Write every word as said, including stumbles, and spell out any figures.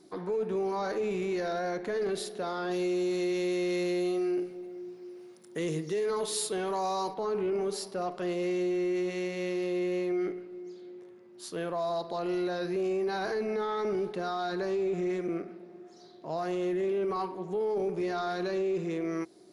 نعبد وإياك نستعين اهدنا الصراط المستقيم صراط الذين أنعمت عليهم غير المغضوب عليهم